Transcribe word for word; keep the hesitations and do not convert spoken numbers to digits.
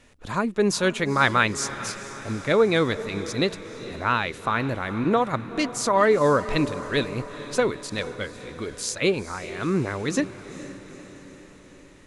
But I've been searching my mind since, and going over things in it, and I find that I'm not a bit sorry or repentant, really, so it's no very good saying I am, now is it?